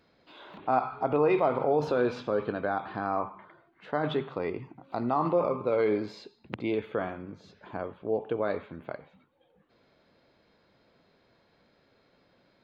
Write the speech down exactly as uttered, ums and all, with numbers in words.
Uh, I believe I've also spoken about how, tragically, a number of those dear friends have walked away from faith.